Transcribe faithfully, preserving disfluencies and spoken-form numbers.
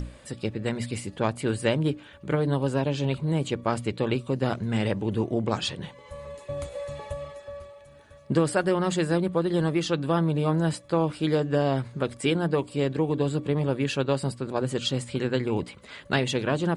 Zbog epidemijske situacije u zemlji, broj novozaraženih neće pasti toliko da mere budu ublažene. Do sada je u našoj zemlji podijeljeno više od dva miliona sto hiljada vakcina, dok je drugu dozu primilo više od osamsto dvadeset šest hiljada ljudi. Najviše građana